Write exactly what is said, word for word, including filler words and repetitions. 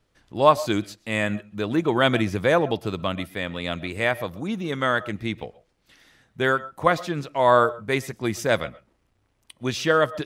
lawsuits and the legal remedies available to the Bundy family on behalf of we the American people. Their questions are basically seven. Was Sheriff